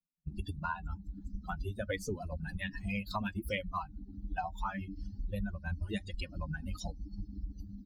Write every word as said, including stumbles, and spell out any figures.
คิดถึงบ้านเนาะก่อนที่จะไปสู่อารมณ์นั้นเนี่ยให้เข้ามาที่เฟรมก่อนแล้วค่อยเล่นอารมณ์นั้นเพราะอยากจะเก็บอารมณ์นั้นให้ครบ